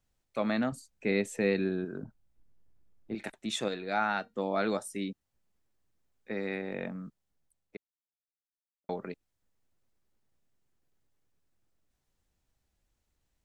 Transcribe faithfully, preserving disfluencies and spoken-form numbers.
o menos, que es el, el Castillo del Gato, algo así. Eh, Aburrido.